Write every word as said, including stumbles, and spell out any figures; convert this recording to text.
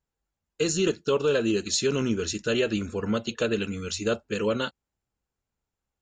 Es director de la Dirección Universitaria de Informática de la Universidad Peruana.